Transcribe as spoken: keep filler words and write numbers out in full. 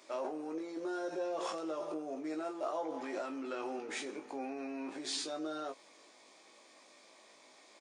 أروني ماذا خلقوا من الأرض أم لهم شرك في السماء